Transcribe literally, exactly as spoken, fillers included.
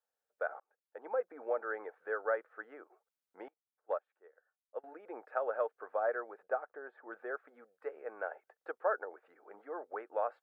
Bound. And you might be wondering if they're right for you. Meet PlushCare, a leading telehealth provider with doctors who are there for you day and night to partner with you in your weight loss